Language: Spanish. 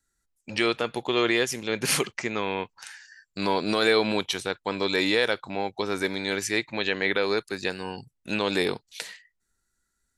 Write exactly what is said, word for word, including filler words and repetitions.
Yo tampoco lo vería simplemente porque no, no, no leo mucho. O sea, cuando leía era como cosas de mi universidad y como ya me gradué, pues ya no, no leo.